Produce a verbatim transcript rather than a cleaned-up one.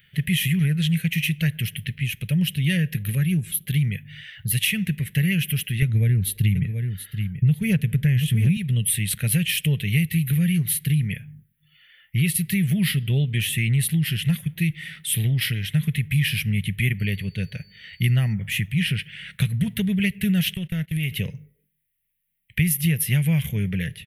Ты пишешь: Юра, я даже не хочу читать то, что ты пишешь, потому что я это говорил в стриме. Зачем ты повторяешь то, что я говорил в стриме? Я говорил в стриме. Нахуя ты пытаешься выебнуться и сказать что-то? Я это и говорил в стриме. Если ты в уши долбишься и не слушаешь, нахуй ты слушаешь, нахуй ты пишешь мне теперь, блядь, вот это. И нам вообще пишешь, как будто бы, блядь, ты на что-то ответил. Пиздец, я в ахуе, блядь.